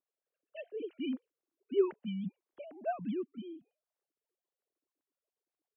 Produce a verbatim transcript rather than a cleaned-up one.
S E C, C O P, and W P.